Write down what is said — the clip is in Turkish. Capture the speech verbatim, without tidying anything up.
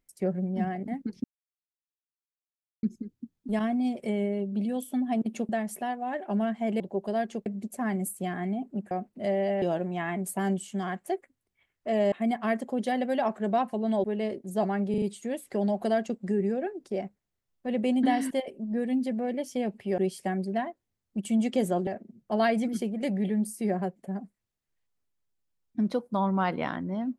istiyorum yani. Yani e, biliyorsun hani çok dersler var ama hele o kadar çok bir tanesi yani mikro e, diyorum yani sen düşün artık. E, hani artık hocayla böyle akraba falan ol böyle zaman geçiriyoruz ki onu o kadar çok görüyorum ki. Böyle beni derste görünce böyle şey yapıyor işlemciler. Üçüncü kez alıyor. Alaycı bir şekilde gülümsüyor hatta. Çok normal yani.